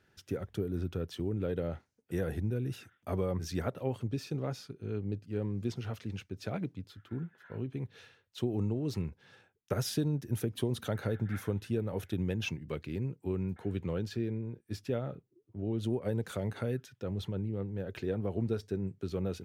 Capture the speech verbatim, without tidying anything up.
Ist die aktuelle Situation leider eher hinderlich. Aber sie hat auch ein bisschen was äh, mit ihrem wissenschaftlichen Spezialgebiet zu tun, Frau Rüping, Zoonosen. Das sind Infektionskrankheiten, die von Tieren auf den Menschen übergehen. Und Covid neunzehn ist ja wohl so eine Krankheit, da muss man niemandem mehr erklären, warum das denn besonders